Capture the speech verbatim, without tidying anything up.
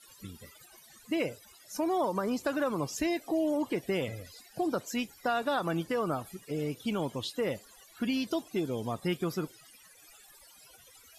で、その、まあ、インスタグラムの成功を受けて、今度はツイッターが、まあ、似たような、えー、機能として、フリートっていうのを、まあ、提供する